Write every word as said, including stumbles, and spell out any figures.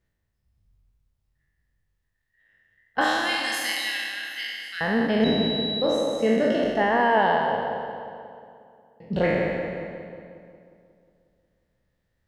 Ay, no sé, la verdad, eh, fan, el dos siento que está re